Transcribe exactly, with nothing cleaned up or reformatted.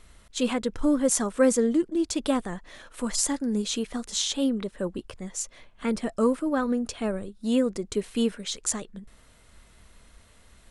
She had to pull herself resolutely together, for suddenly she felt ashamed of her weakness, and her overwhelming terror yielded to feverish excitement.